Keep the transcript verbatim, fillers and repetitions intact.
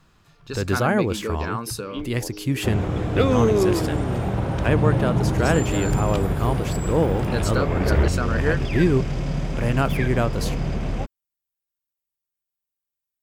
Just the desire was strong, down, so. the execution non-existent. I had worked out the strategy of how I would accomplish the goal. That's in other words, I knew what I had to do, but I had not figured out the